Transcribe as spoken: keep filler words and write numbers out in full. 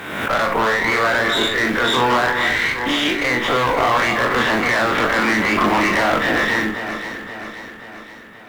para poder llevar el sustento a su hogar, y eso ahorita pues han quedado totalmente incomunicados en ese sentido.